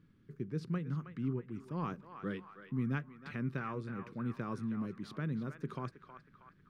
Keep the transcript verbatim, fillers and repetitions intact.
okay, this might not be what we thought. Right. I mean, that ten thousand or twenty thousand you might be spending, that's the cost